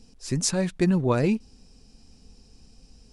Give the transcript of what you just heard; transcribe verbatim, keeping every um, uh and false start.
since I've been away?